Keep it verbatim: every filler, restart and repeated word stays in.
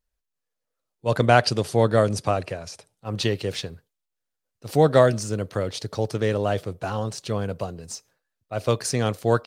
Welcome back to the Four Gardens podcast. I'm Jake Ifshin. The Four Gardens is an approach to cultivate a life of balance, joy, and abundance by focusing on four